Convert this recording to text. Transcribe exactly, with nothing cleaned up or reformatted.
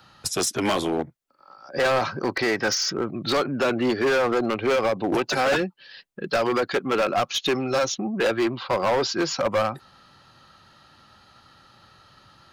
Ist das immer so? Ja, okay, das äh, sollten dann die Hörerinnen und Hörer beurteilen. Darüber könnten wir dann abstimmen lassen, wer wem voraus ist, aber